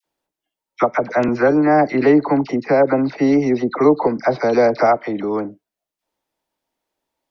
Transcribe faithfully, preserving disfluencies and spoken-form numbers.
فقد أنزلنا إليكم كتابا فيه ذكركم أفلا تعقلون